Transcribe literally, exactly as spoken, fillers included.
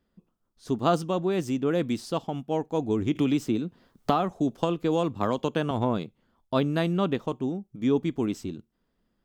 সুভাষবাবুৱে যিদৰে বিশ্ব সম্পৰ্ক গঢ়ি তুলিছিল, তাৰ সুফল কেৱল ভাৰততে নহয়, অন্যান্য দেশতো বিয়পি পৰিছিল।